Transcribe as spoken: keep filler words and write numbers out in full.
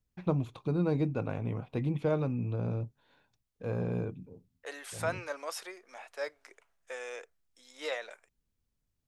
احنا مفتقدينها جدا، يعني محتاجين فعلا. آه، آه، يعني الفن المصري محتاج آه، يعلى.